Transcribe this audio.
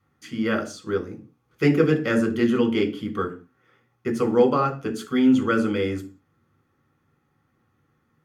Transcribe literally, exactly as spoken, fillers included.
T S, really. Think of it as a digital gatekeeper. It's a robot that screens resumes